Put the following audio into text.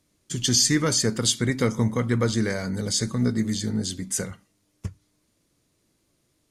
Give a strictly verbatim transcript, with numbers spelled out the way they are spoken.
Successiva si è trasferito al Concordia Basilea, nella seconda divisione svizzera.